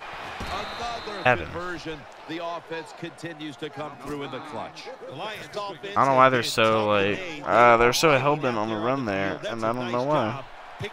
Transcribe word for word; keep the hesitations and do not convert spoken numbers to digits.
Another Evan. conversion. The offense continues to come through in the clutch. I don't know why they're so like uh, they're so hell bent on the run there, and I don't know why.